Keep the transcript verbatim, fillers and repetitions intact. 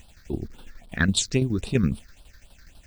and stay with him.